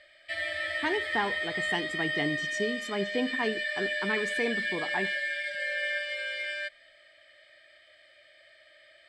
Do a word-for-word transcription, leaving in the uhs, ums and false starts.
kind of felt like a sense of identity. So I think I, and, and I was saying before that I